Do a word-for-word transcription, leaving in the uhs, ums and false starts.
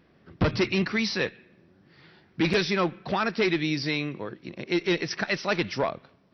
but to increase it. Because, you know, quantitative easing, or it, it, it's, it's like a drug.